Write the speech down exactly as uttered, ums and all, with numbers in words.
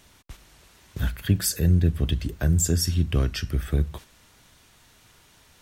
Nach Kriegsende wurde die ansässige deutsche Bevölkerung